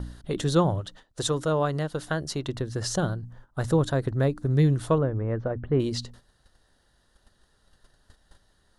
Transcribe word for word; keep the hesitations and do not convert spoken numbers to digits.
It was odd that although I never fancied it of the sun, I thought I could make the moon follow me as I pleased.